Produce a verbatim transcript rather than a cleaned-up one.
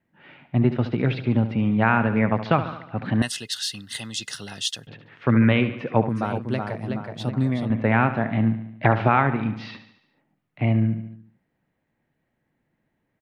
En dit was de eerste keer dat hij in jaren weer wat zag. Had geen Netflix gezien, geen muziek geluisterd. Vermeed openbare, openbare plekken. plekken. En zat nu weer in het theater en ervaarde iets. En